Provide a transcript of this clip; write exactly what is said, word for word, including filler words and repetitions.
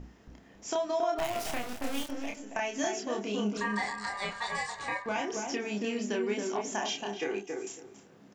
So lower back strengthening exercises will be included in programs to reduce the risk of such injuries.